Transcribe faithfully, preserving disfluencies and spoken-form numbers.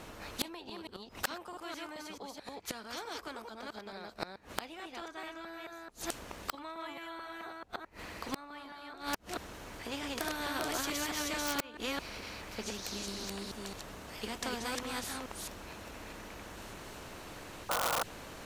夢に韓国事務所をじゃあ韓国の方かな。ありがとうございます。こんばんはよ。こんばんはよ。ありがとう。わしわしわしよ。藤木ありがとうございます。